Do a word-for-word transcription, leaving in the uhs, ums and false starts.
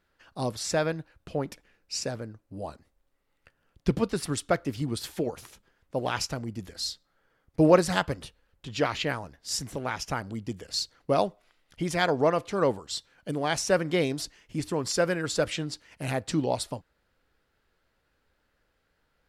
of seven point seven one. To put this in perspective, he was fourth the last time we did this. But what has happened to Josh Allen since the last time we did this? Well, he's had a run of turnovers. In the last seven games, he's thrown seven interceptions and had two lost fumbles.